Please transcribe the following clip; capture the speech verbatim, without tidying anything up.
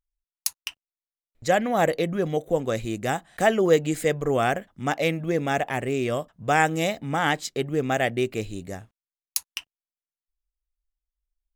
Januar e dwe mokwongo e higa, kaluwe gi Februar ma en dwe mar ariyo, bang'e Mach e dwe mar adek e higa.